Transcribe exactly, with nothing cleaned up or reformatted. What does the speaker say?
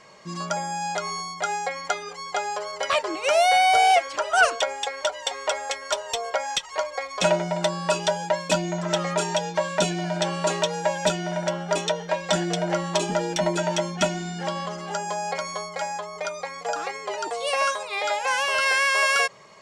anh đi chẳng à